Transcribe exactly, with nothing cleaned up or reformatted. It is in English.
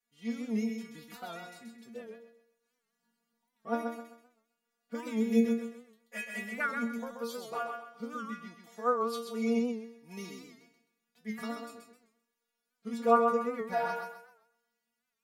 you need to be kind to today? Right? Who do you need to, and, and you got to be purposeful about it. Who do you purposefully need to be kind to? Who's got on your path?